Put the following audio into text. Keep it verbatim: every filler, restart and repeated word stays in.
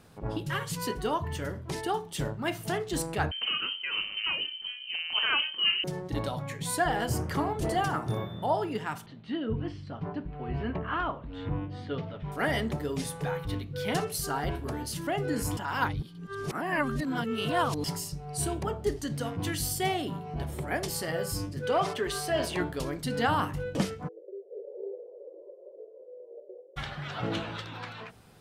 He asks a doctor, "Doctor, my friend just got..." The doctor says, "Calm down. All you have to do is suck the poison out." So the friend goes back to the campsite where his friend is dying. "So what did the doctor say?" The friend says, "The doctor says you're going to die."